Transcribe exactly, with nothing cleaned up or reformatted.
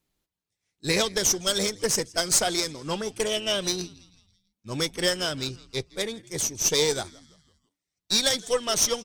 Lejos de sumar gente se están saliendo. No me crean a mí, no me crean a mí. Esperen que suceda. Y la información